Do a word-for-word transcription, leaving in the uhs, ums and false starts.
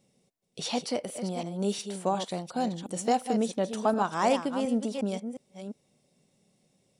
Ich hätte es mir nicht vorstellen können. Das wäre für mich eine Träumerei gewesen, die ich mir